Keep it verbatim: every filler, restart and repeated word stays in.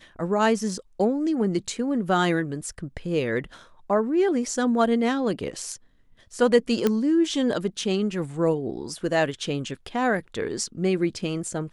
arises only when the two environments compared are really somewhat analogous, so that the illusion of a change of roles without a change of characters may retain some